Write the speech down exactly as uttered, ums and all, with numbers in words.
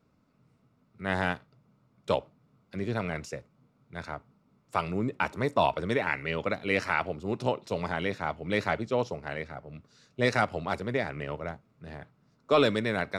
นะฮะจบอันนี้คือทำงานเสร็จนะครับฝั่งนู้นอาจจะไม่ตอบอาจจะไม่ได้อ่านเมลก็ได้เลขาผมสมมติส่งมาหาเลขาผมเลขาพี่โจ้ส่งหาเลขาผมเลขาผมอาจจะไม่ได้อ่านเมลก็ได้นะฮะก็เลยไม่ได้นัดกัน